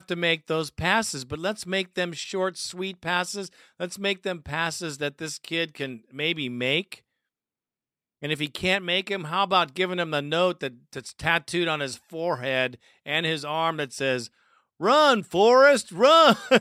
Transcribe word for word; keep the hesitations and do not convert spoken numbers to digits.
to make those passes, but let's make them short, sweet passes. Let's make them passes that this kid can maybe make. And if he can't make him, how about giving him the note that, that's tattooed on his forehead and his arm that says, "Run, Forrest, run."